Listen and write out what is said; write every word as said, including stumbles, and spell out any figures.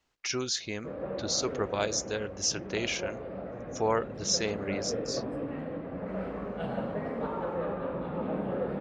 choose him to supervise their dissertation for the same reasons.